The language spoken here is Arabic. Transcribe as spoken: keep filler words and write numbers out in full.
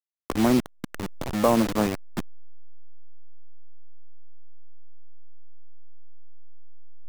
المايند بحبها وانا صغير.